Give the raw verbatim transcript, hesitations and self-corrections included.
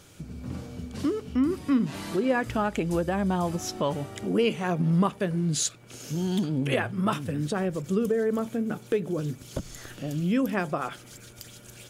Mm-mm-mm. We are talking with our mouths full. We have muffins. Mm. Yeah, muffins. I have a blueberry muffin, a big one. And you have a